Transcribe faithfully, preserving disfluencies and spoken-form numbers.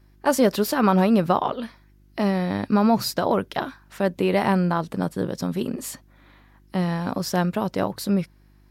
Alltså jag tror så här, man har ingen val. Eh, man måste orka. För att det är det enda alternativet som finns. Eh, och sen pratar jag också mycket